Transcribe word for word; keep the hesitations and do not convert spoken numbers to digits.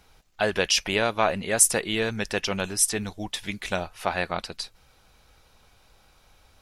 Albert Speer war in erster Ehe mit der Journalistin Ruth Winkler verheiratet.